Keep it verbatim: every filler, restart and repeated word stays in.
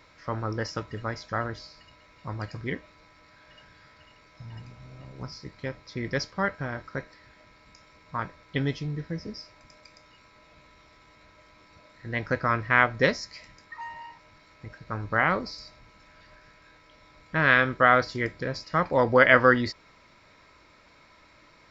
from a list of device drivers on my computer. Uh, once you get to this part, uh, click on imaging devices, and then click on have disk, and click on browse, and browse to your desktop or wherever you